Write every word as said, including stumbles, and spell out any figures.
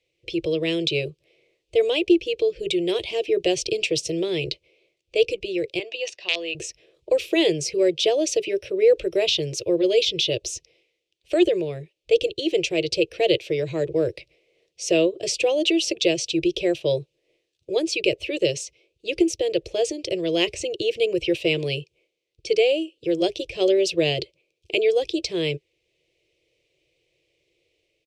People around you. There might be people who do not have your best interests in mind. They could be your envious colleagues or friends who are jealous of your career progressions or relationships. Furthermore, they can even try to take credit for your hard work. So, astrologers suggest you be careful. Once you get through this, you can spend a pleasant and relaxing evening with your family. Today, your lucky color is red, and your lucky time